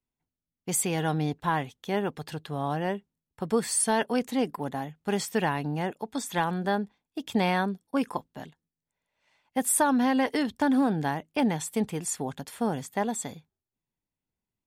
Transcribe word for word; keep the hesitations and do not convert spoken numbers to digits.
Vi ser dem i parker och på trottoarer, på bussar och i trädgårdar, på restauranger och på stranden, i knän och i koppel. Ett samhälle utan hundar är nästintill svårt att föreställa sig.